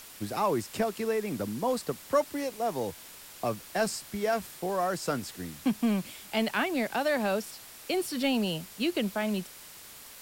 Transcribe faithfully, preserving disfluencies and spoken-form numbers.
who's always calculating the most appropriate level of S P F for our sunscreen. And I'm your other host, Insta Jamie. You can find me